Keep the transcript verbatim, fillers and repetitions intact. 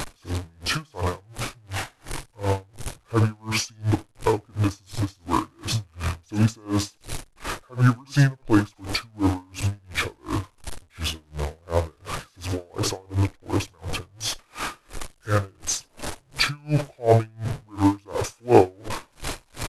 So choose on it. Um, have you ever seen the, okay, this is, this is where it is. So he says, have you ever seen a place where two rivers meet each other? She says, no, I haven't. He says, well, I saw it in the Taurus Mountains. And it's two calming rivers that flow